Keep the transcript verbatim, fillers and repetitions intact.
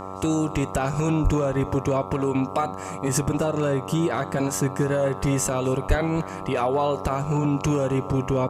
Itu di tahun dua ribu dua puluh empat yang sebentar lagi akan segera disalurkan di awal tahun dua ribu dua